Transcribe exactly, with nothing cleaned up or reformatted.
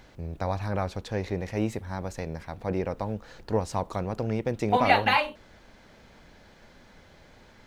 แต่ว่าทางเราชดเชยคืนได้แค่ ยี่สิบห้าเปอร์เซ็นต์ นะครับพอดีเราต้องตรวจสอบก่อนว่าตรงนี้เป็นจริงหรือเปล่า